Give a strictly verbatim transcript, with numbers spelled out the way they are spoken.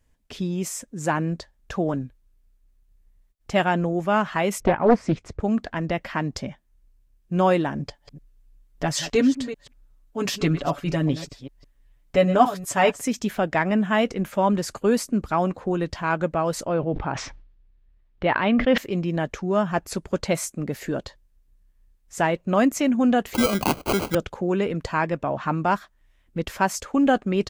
Kies, Sand, Ton. Terra Nova heißt der Aussichtspunkt an der Kante. Neuland. Das stimmt und stimmt auch wieder nicht. Denn noch zeigt sich die Vergangenheit in Form des größten Braunkohletagebaus Europas. Der Eingriff in die Natur hat zu Protesten geführt. Seit neunzehnhundertvierundachtzig wird Kohle im Tagebau Hambach mit fast hundert Metern